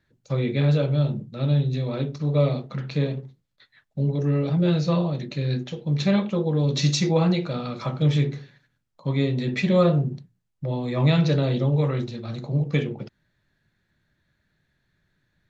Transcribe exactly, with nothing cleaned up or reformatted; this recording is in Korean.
더 얘기하자면 나는 이제 와이프가 그렇게 공부를 하면서 이렇게 조금 체력적으로 지치고 하니까 가끔씩 거기에 이제 필요한 뭐 영양제나 이런 거를 이제 많이 공급해 줬거든.